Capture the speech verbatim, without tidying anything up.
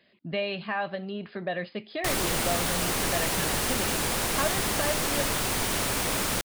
they have a need for better security as well as a need for better connectivity. How does five G